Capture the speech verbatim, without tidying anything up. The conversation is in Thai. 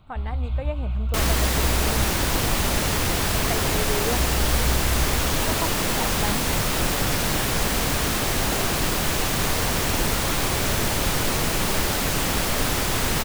ก่อนหน้านี้ก็ยังเห็นทำตัวปกติแต่ยังไม่รู้เรื่องก็ต้องแบบนั้น